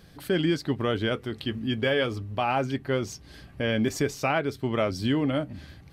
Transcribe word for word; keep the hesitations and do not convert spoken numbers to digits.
Feliz que o projeto, que ideias básicas é, necessárias para o Brasil, né?